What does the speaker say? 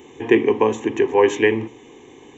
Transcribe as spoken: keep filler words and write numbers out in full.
take a bus to Jervois Lane.